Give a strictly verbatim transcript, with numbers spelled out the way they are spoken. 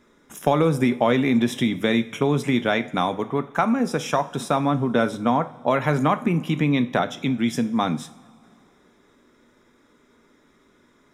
follows the oil industry very closely right now, but would come as a shock to someone who does not or has not been keeping in touch in recent months.